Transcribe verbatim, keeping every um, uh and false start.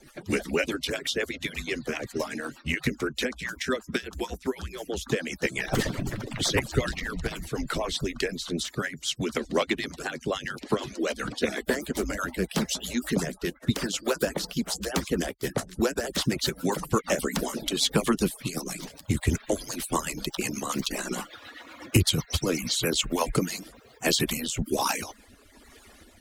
With WeatherTech's heavy-duty impact liner, you can protect your truck bed while throwing almost anything at it. Safeguard your bed from costly dents and scrapes with a rugged impact liner from WeatherTech. Bank of America keeps you connected because WebEx keeps them connected. WebEx makes it work for everyone. Discover the feeling you can only find in Montana. It's a place as welcoming as it is wild.